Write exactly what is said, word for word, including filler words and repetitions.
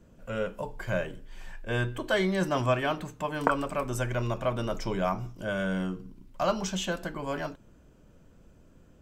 Yy, Okej. Okay. Yy, tutaj nie znam wariantów, powiem Wam, naprawdę zagram naprawdę na czuja, yy, ale muszę się tego wariantu